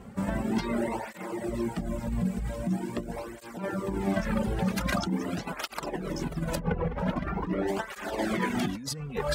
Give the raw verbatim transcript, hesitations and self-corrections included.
Using